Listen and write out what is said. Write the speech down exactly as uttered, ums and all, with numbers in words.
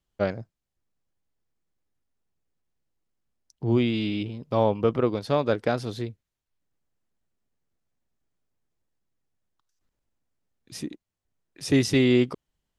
Bueno. Uy, no, hombre, pero con eso no te alcanzo, sí. Sí, sí, sí,